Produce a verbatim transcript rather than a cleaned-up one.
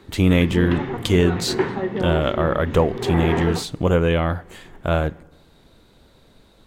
teenager kids, uh, or adult teenagers, whatever they are, uh,